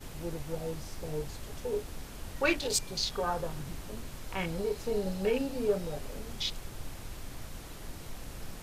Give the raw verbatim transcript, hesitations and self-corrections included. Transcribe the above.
would have raised those to talk. We just describe our hearing, and it's in the medium range.